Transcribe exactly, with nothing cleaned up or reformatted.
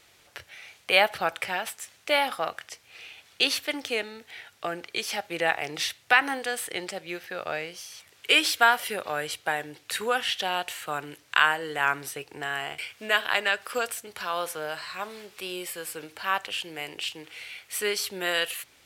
Der Podcast, der rockt. Ich bin Kim und ich habe wieder ein spannendes Interview für euch. Ich war für euch beim Tourstart von Alarmsignal. Nach einer kurzen Pause haben diese sympathischen Menschen sich mit